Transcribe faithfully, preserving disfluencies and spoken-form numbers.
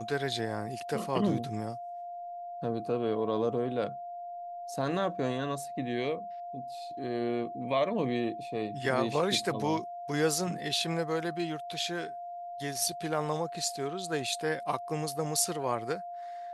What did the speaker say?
O derece yani. İlk defa duydum ya. Tabii tabii, oralar öyle. Sen ne yapıyorsun ya, nasıl gidiyor? Hiç e, var mı bir şey, Ya var değişiklik işte falan? bu bu yazın eşimle böyle bir yurt dışı gezisi planlamak istiyoruz da işte aklımızda Mısır vardı.